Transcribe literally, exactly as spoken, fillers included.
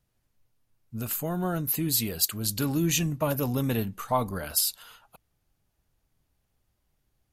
The former enthusiast was delusioned by the limited progress